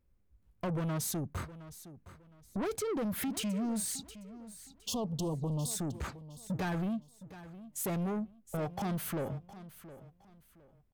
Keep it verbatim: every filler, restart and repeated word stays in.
ogbono soup. Wetin dem fit use chop the ogbono soup? Garri, semo or corn flour.